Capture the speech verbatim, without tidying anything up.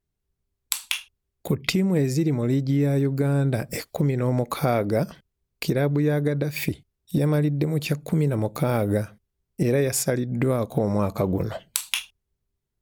Ku ttiimu eziri mu liigi ya Uganda ekkumi n'omukaaga, kiraabu ya Gaddafi yamalidde mu kya kkumi na mukaaga era yasaliddwako omwaka guno.